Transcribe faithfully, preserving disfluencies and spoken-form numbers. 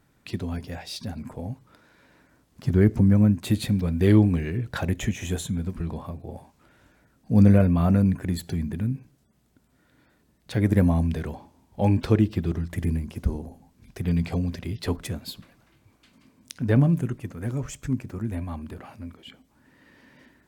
기도하게 하시지 않고 기도의 분명한 지침과 내용을 가르쳐 주셨음에도 불구하고 오늘날 많은 그리스도인들은 자기들의 마음대로 엉터리 기도를 드리는 기도, 드리는 경우들이 적지 않습니다. 내 마음대로 기도, 내가 하고 싶은 기도를 내 마음대로 하는 거죠.